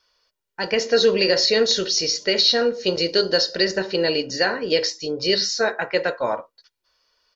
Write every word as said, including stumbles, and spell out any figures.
Aquestes obligacions subsisteixen fins i tot després de finalitzar i extingir-se aquest acord.